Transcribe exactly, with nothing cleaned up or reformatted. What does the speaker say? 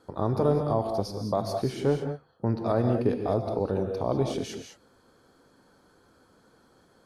von anderen auch das Baskische und einige altorientalische Sprachen.